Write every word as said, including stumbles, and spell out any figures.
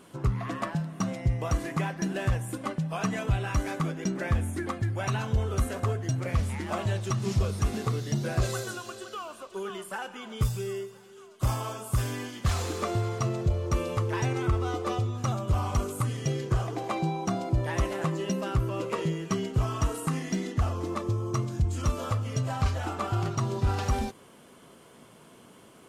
But regardless, on your walaka go the press. Well, I'm going to say go the press. On your chuku go to the best. Only Sabini be consider.